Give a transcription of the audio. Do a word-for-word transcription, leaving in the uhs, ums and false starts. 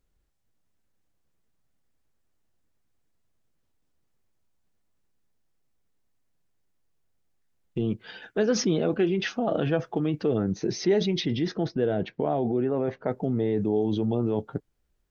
Sim. Mas assim, é o que a gente fala, já comentou antes. Se a gente desconsiderar, tipo, ah, o gorila vai ficar com medo, ou os humanos vão ficar.